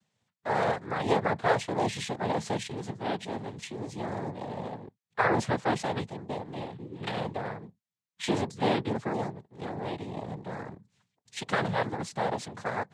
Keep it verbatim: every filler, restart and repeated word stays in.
Uh, my, yeah, my past relationship, I would say she was a virgin when she was young. Uh, I was her first anything but me. And um, she's a very beautiful young, young lady. And um, she kind of had a little status and crap.